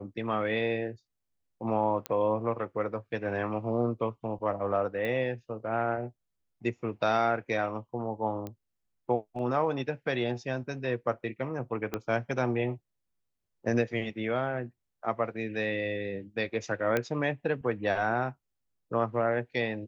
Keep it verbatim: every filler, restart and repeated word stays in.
última vez, como todos los recuerdos que tenemos juntos, como para hablar de eso, tal, disfrutar, quedarnos como con, con una bonita experiencia antes de partir camino, porque tú sabes que también, en definitiva, a partir de, de que se acabe el semestre, pues ya lo más probable es que